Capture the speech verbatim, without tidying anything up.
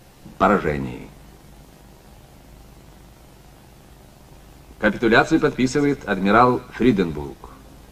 поражении. Капитуляцию подписывает адмирал Фриденбург.